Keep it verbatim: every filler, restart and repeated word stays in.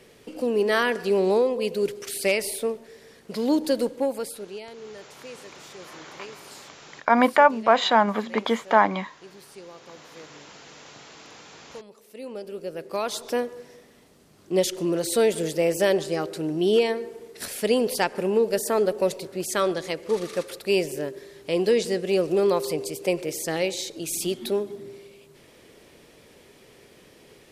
Culminar de um longo e duro processo de luta do povo açoriano na defesa dos seus interesses. Амитаб Башан в Узбекистане. Como referiu Madruga da Costa, nas comemorações dos dez anos de autonomia, referindo-se à promulgação da Constituição da República Portuguesa em dois de abril de mil novecentos e setenta e seis, e cito: